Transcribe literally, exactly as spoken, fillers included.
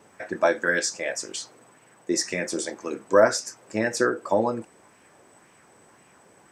affected by various cancers. These cancers include breast cancer, colon